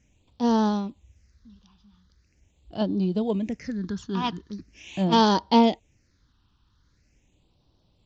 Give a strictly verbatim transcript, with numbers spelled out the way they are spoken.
嗯、呃，呃，女的，我们的客人都是，啊、呃，呃。